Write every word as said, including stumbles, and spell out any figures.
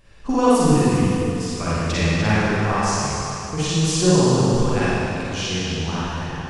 Who else would it be? Spider Jane rather crossly, for she was still a little put out because she had been laughing.